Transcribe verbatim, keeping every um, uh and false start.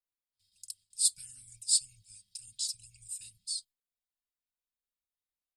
The sparrow and the songbird danced along the fence.